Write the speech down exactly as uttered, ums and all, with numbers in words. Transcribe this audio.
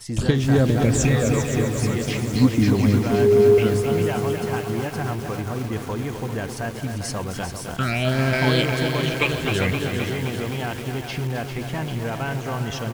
خیلی هم بسیار بیاسلامی در حال تقویت همکاری‌های دفاعی خود در سطحی بی‌سابقه هستند. آقای نظامی اخیر چین در پکن این روند را نشان